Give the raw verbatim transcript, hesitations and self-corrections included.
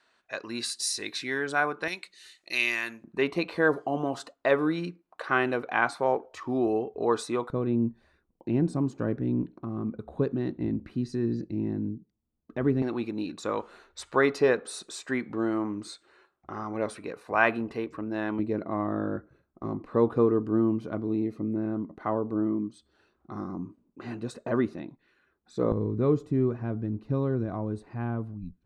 at least six years, I would think. And they take care of almost every kind of asphalt tool or seal coating and some striping um, equipment and pieces and everything that we can need. So spray tips, street brooms, uh, what else we get? Flagging tape from them. We get our um, Pro Coater brooms, I believe, from them, power brooms, um, man, just everything. So those two have been killer. They always have. We